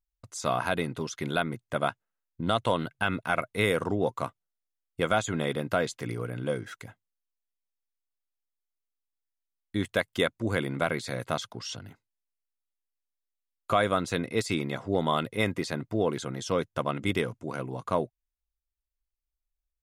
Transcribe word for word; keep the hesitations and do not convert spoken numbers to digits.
Vatsaa hädin tuskin lämmittävä Naton M R E-ruoka ja väsyneiden taistelijoiden löyhkä. Yhtäkkiä puhelin värisee taskussani. Kaivan sen esiin ja huomaan entisen puolisoni soittavan videopuhelua kaukaa.